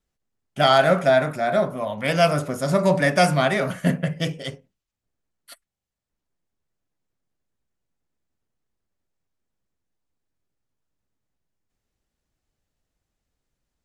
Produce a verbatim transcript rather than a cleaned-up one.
Claro, claro, claro. Hombre, las respuestas son completas, Mario.